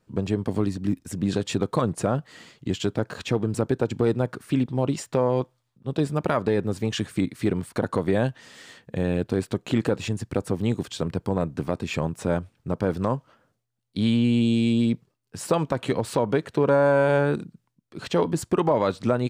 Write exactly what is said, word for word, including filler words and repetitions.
będziemy powoli zbliżać się do końca. Jeszcze tak chciałbym zapytać, bo jednak Philip Morris to, no to jest naprawdę jedna z większych firm w Krakowie. To jest to kilka tysięcy pracowników, czy tam te ponad dwa tysiące na pewno. I są takie osoby, które chciałyby spróbować. Dla nich